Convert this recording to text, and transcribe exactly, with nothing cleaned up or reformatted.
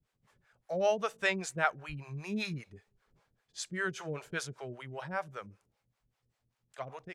All the things that we need, spiritual and physical, we will have them. God will take